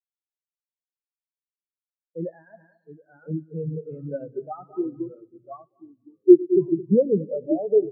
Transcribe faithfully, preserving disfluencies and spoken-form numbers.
In Acts, in, in, in uh, the Gospel, it's the beginning of all that